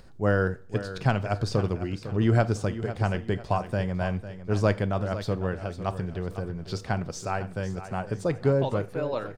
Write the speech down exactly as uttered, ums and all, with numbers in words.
where it's kind of episode of the week, where you have this like big, kind of big plot thing, and then there's like another episode where it has nothing to do with it, and it's just kind of a side thing that's not. It's like good, but filler.